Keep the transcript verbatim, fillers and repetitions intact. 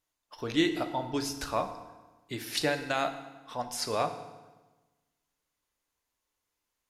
relié à Ambositra et Fianarantsoa